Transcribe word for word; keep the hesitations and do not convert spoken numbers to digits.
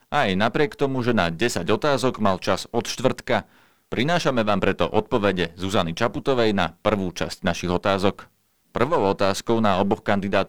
Aj napriek tomu, že na desať otázok mal čas od štvrtka, prinášame vám preto odpovede Zuzany Čaputovej na prvú časť našich otázok. Prvou otázkou na oboch kandidátov